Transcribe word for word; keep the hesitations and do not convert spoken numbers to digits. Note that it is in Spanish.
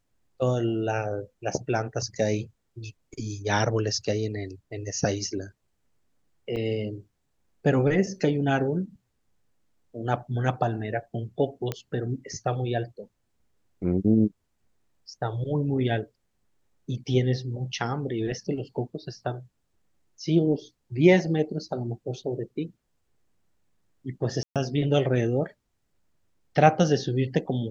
todas la- las plantas que hay y, y árboles que hay en el, en esa isla. Eh, pero ves que hay un árbol, una, una palmera con cocos, pero está muy alto, Mm, está muy, muy alto. Y tienes mucha hambre y ves que los cocos están, sí, unos diez metros a lo mejor sobre ti. Y pues estás viendo alrededor, tratas de subirte como